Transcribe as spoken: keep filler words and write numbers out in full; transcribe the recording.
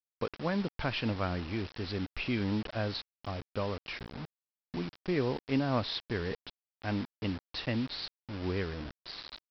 But when the passion of our youth is impugned as idolatry, we feel in our spirit an intense weariness.